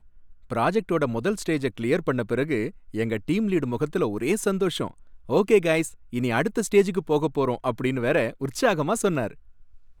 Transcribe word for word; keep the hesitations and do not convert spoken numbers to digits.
பிராஜக்டோட முதல் ஸ்டேஜ கிளியர் பண்ண பிறகு எங்க டீம் லீடு முகத்துல ஒரே சந்தோஷம். "ஓகே கய்ஸ், இனி அடுத்த ஸ்டேஜுக்கு போகப் போறோம்" அப்படின்னு வேற உற்சாகமா சொன்னார்.